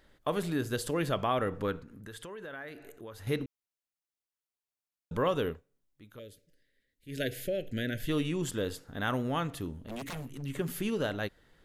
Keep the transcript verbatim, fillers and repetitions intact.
obviously the story's about her, but the story that I was hit with brother, because he's like, fuck, man, I feel useless and I don't want to. And you can you can feel that, like,